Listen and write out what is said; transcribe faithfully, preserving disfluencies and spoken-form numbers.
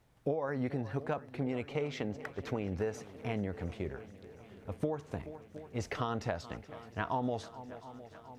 Or you can hook up communications between this and your computer. The fourth thing is contesting. Now, almost